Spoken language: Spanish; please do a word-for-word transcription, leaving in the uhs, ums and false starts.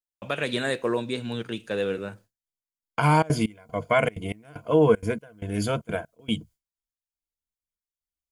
La papa rellena de Colombia es muy rica, de verdad. Ah, sí, la papa rellena. Oh, esa también es otra. Uy,